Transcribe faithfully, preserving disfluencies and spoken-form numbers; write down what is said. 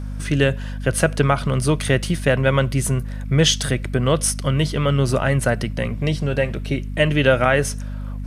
viele Rezepte machen und so kreativ werden, wenn man diesen Mischtrick benutzt und nicht immer nur so einseitig denkt. Nicht nur denkt, okay, entweder Reis